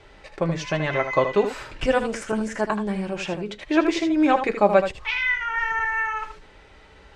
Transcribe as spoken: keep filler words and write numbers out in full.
pomieszczenia dla kotów. Kierownik schroniska Anna Jaroszewicz. I żeby się nimi opiekować.